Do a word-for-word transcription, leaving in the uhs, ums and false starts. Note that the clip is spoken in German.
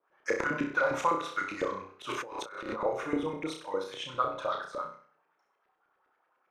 Er kündigte ein Volksbegehren zur vorzeitigen Auflösung des preußischen Landtags an.